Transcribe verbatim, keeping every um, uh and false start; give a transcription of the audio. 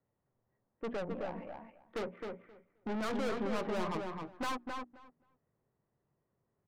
不准不准，对，你描述的情况非常好。那那